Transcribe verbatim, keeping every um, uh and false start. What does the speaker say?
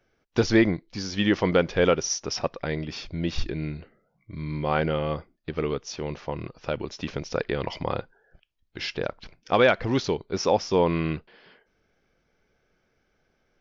deswegen, dieses Video von Ben Taylor, das, das hat eigentlich mich in meiner Evaluation von Thibault's Defense da eher nochmal bestärkt. Aber ja, Caruso ist auch so ein